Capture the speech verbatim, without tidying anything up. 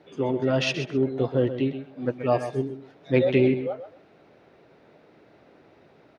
Clone-Clash include Doherty, McLaughlin, McDade.